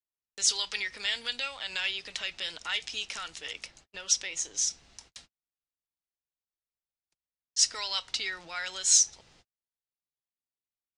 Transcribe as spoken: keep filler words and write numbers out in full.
This will open your command window, and now you can type in ipconfig, no spaces. Scroll up to your wireless